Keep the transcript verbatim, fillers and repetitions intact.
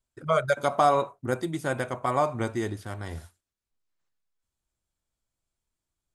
Oh, ada kapal, berarti bisa ada kapal laut berarti ya di sana ya.